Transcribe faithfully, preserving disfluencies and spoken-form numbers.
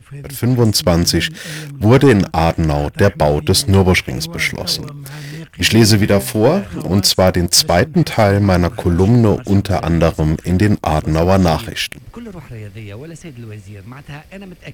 neunzehnhundertfünfundzwanzig wurde in Adenau der Bau des Nürburgrings beschlossen. Ich lese wieder vor, und zwar den zweiten Teil meiner Kolumne unter anderem in den Adenauer Nachrichten.